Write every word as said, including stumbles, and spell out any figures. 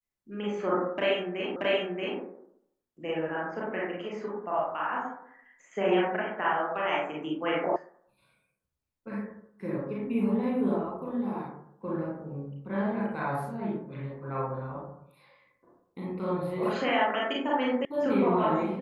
Me sorprende, prende, de verdad me sorprende que sus papás se hayan prestado para ese tipo de cosas. Pues creo que el viejo le ayudaba con la, con la compra de la casa y pues le colaboraba. O Entonces, sea, prácticamente sus también papás vale.